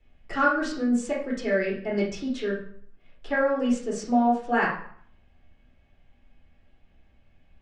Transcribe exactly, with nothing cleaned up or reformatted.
Congressman's secretary and the teacher, Carol leased a small flat.